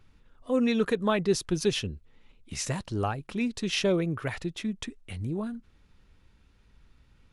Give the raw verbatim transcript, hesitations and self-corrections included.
Only look at my disposition. Is that likely to show ingratitude to anyone?